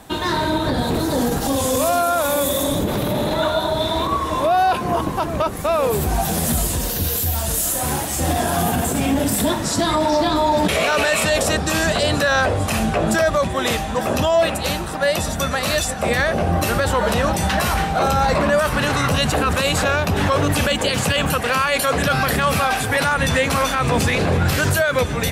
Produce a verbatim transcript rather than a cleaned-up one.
Ja mensen, ik zit nu in de Turbopoliep. Nog nooit in geweest, dus het wordt mijn eerste keer. Ik ben best wel benieuwd. Uh, ik ben heel erg benieuwd hoe het ritje gaat wezen. Ik hoop dat hij een beetje extreem gaat draaien. Ik hoop niet dat ik mijn geld ga verspillen aan dit ding, maar we gaan het wel zien. De Turbopoliep.